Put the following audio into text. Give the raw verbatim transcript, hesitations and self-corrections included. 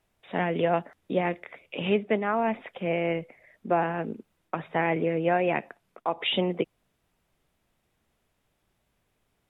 استرالیا یک حزب نو است که با استرالیا یک آپشن